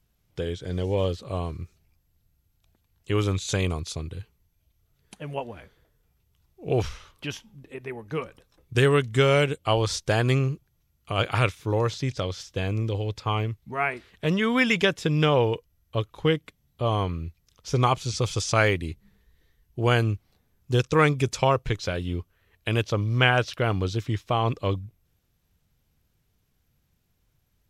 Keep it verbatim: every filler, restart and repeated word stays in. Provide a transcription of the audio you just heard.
days, and it was um, it was insane on Sunday. In what way? Oof. Just they were good. They were good. I was standing. Uh, I had floor seats. I was standing the whole time. Right. And you really get to know a quick um, synopsis of society when they're throwing guitar picks at you, and it's a mad scramble as if you found a